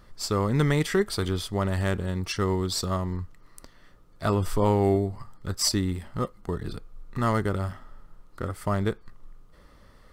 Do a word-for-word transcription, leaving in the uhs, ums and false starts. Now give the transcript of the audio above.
So in the matrix, I just went ahead and chose um, L F O. Let's see. Oh, where is it? Now I gotta gotta find it.